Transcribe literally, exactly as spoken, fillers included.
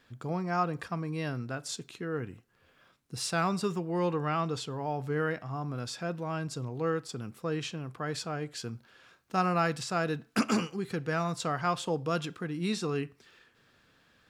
going out and coming in, that's security. The sounds of the world around us are all very ominous. Headlines and alerts and inflation and price hikes. And Don and I decided we could balance our household budget pretty easily